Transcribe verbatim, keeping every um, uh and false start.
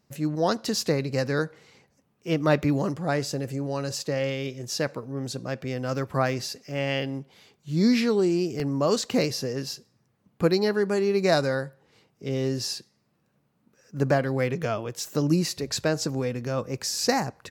If you want to stay together, it might be one price. And if you want to stay in separate rooms, it might be another price. And usually, in most cases, putting everybody together is the better way to go. It's the least expensive way to go, except